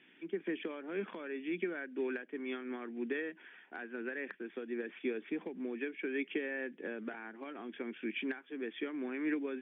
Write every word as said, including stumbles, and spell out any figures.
اینکه فشارهای خارجی که بر دولت میانمار بوده از نظر اقتصادی و سیاسی خب موجب شده که به هر حال آنگ سان سوچی نقش بسیار مهمی رو بازی